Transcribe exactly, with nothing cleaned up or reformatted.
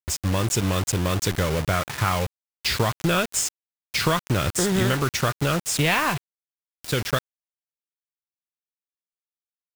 months and months and months ago about how truck nuts, truck nuts, mm-hmm. you remember truck nuts? Yeah. So truck